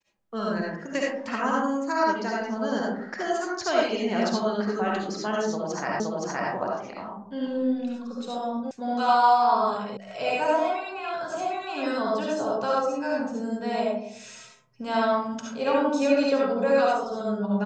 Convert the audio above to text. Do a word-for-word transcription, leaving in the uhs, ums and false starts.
어, 네. 근데 다른 사람 입장에서는 큰 상처이긴 해요. 저는 그 말이 무슨 말인지 너무 잘, 너무 잘 알 것 같아요. 음, 그쵸. 뭔가 애가 세 명이면, 세 명이면 어쩔 수 없다고 생각은 드는데, 그냥 이런 기억이 좀 오래가서 저는 막